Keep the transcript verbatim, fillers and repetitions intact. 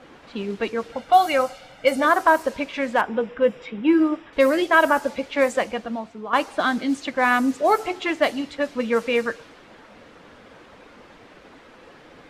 to you, but your portfolio is not about the pictures that look good to you. They're really not about the pictures that get the most likes on Instagram or pictures that you took with your favorite